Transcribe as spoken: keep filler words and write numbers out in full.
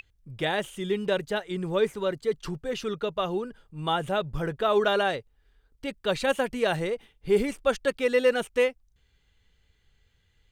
Gas सिलिंडरच्या इनव्हॉइसवरचे छुपे शुल्क पाहून माझा भडका उडालाय. ते कशासाठी आहे हेही स्पष्ट केलेले नसते.